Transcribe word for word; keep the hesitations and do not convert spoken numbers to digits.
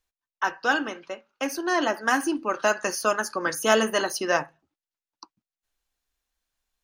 Actualmente es una de las más importantes zonas comerciales de la ciudad.